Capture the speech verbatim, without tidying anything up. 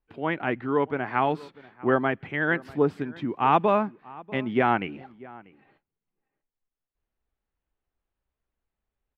point, I grew up in a house where my parents listened to ABBA and Yanni.